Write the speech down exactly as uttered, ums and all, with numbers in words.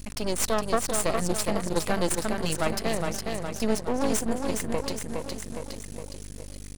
acting as staff officer and lieutenant of the gunner's company by turns. He was always in the thick of it.